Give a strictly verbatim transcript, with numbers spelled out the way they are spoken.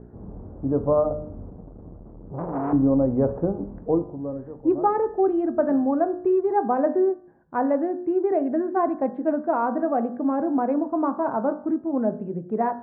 இவ்வாறு கூறியிருப்பதன் மூலம் தீவிர வலது அல்லது தீவிர இடதுசாரி கட்சிகளுக்கு ஆதரவு அளிக்குமாறு மறைமுகமாக அவர் குறிப்பு உணர்த்தியிருக்கிறார்.